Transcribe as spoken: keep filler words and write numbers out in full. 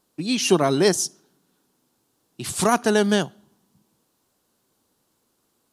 Ei și-au ales. E fratele meu.